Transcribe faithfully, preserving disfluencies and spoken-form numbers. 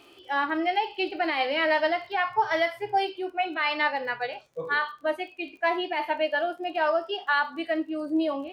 हमने ना एक किट बनाए हुए हैं अलग अलग कि आपको अलग से कोई इक्विपमेंट बाय ना करना पड़े। okay. आप बस एक किट का ही पैसा पे करो, उसमें क्या होगा कि आप भी कंफ्यूज नहीं होंगे